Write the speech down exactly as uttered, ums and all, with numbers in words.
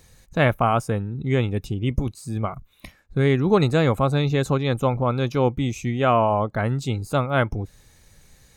再发生，因为你的体力不支嘛。所以如果你真的有发生一些抽筋的状况，那就必须要赶紧上岸补。